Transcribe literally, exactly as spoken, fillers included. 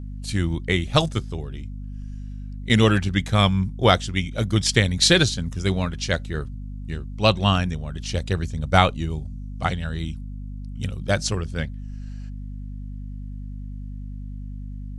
to a health authority in order to become, well, actually be a good standing citizen, because they wanted to check your, your bloodline. They wanted to check everything about you, binary, you know, that sort of thing.